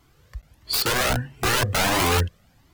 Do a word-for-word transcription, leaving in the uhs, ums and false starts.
Sir, your bow.